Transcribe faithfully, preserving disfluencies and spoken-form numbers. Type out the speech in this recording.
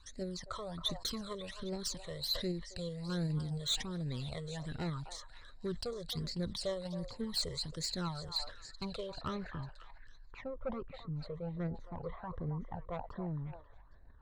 There was a college of two hundred philosophers who, being learned in astronomy and the other arts, were diligent in observing the courses of the stars, and gave ample, true predictions of the events that would happen at that time.